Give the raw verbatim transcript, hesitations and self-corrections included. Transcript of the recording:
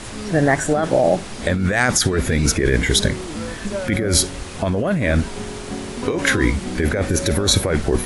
to the next level. And that's where things get interesting. Because on the one hand, Oaktree, they've got this diversified portfolio.